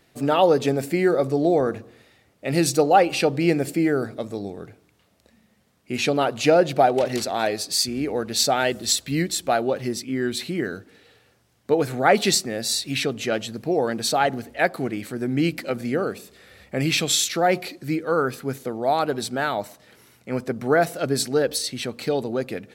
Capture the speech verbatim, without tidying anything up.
of knowledge and the fear of the Lord, and his delight shall be in the fear of the Lord. He shall not judge by what his eyes see, or decide disputes by what his ears hear. But with righteousness he shall judge the poor, and decide with equity for the meek of the earth. And he shall strike the earth with the rod of his mouth, and with the breath of his lips he shall kill the wicked.